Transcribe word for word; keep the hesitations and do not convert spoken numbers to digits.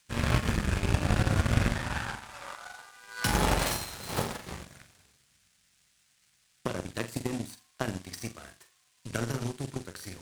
Per evitar accidents, anticipa't. Dalt de la moto, protecció.